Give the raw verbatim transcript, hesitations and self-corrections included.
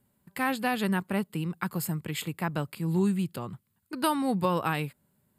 Každá žena predtým, ako sem prišli kabelky Louis Vuitton. K domu bol aj